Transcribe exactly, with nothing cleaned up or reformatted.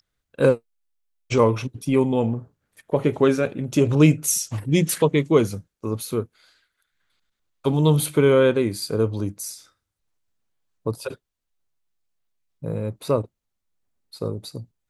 Ah, jogos, metia o nome, qualquer coisa, e metia Blitz, Blitz qualquer coisa, estás a perceber? Como o nome superior era isso, era Blitz. Pode ser? É pesado, pesado, é pesado.